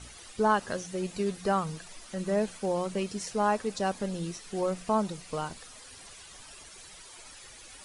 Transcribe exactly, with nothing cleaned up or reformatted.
black as they do dung, and therefore they dislike the Japanese who are fond of black.